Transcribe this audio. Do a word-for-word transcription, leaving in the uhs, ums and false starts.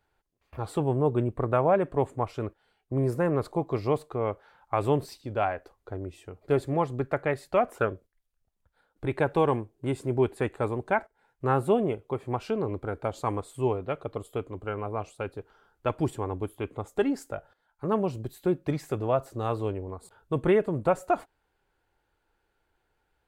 особо много не продавали профмашин. Мы не знаем, насколько жестко Озон съедает комиссию. То есть может быть такая ситуация, при котором, если не будет всяких Озон-карт, на Озоне кофемашина, например, та же самая Зоя, да, которая стоит, например, на нашем сайте, допустим, она будет стоить у нас триста, она может быть стоить триста двадцать на Озоне у нас. Но при этом доставка